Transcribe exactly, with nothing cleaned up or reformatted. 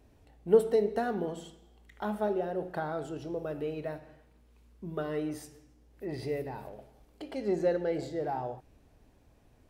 Nós tentamos avaliar o caso de uma maneira mais geral. O que quer dizer mais geral?